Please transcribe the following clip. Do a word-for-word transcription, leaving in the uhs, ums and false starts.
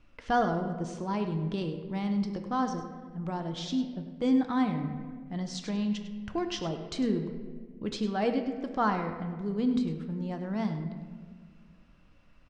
fellow with the sliding gait ran into the closet and brought a sheet of thin iron and a strange torch-like tube, which he lighted at the fire and blew into from the other end.